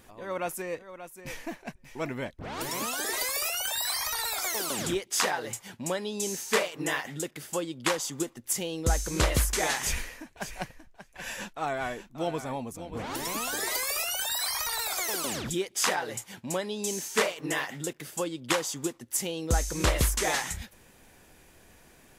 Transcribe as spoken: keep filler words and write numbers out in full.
You heard what I said? You heard what I said? Run it back. Get Charlie, money in the fat knot. Looking for your girl, she with the team like a mascot. Alright, alright, one more time, one more time. Get Charlie, money in the fat knot. Looking for your girl, she with the team like a mascot.